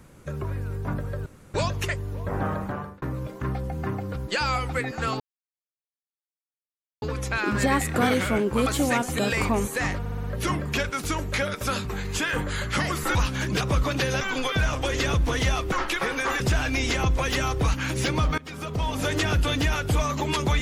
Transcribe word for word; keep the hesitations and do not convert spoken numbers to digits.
Okay. Y'all already know. Just got it from Gucci Wap dot com.